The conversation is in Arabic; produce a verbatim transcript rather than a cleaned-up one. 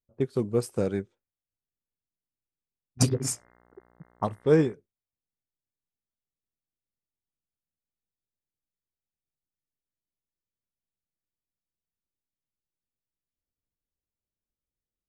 تيك توك بس تقريبا. حرفيا.